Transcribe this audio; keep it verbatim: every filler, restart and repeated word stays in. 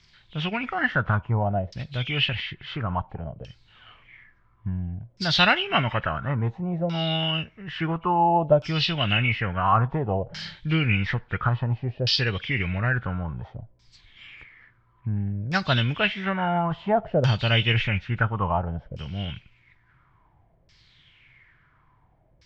そこに関しては妥協はないですね。妥協したら死が待ってるので。うん。サラリーマンの方はね、別にその、仕事を妥協しようが何しようが、ある程度、ルールに沿って会社に出社してれば給料もらえると思うんですよ。うん。なんかね、昔その、市役所で働いてる人に聞いたことがあるんですけども、